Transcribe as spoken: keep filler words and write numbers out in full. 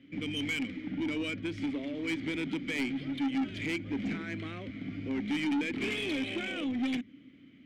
The momentum. You know what? This has always been a debate. Do you take the timeout or do you let...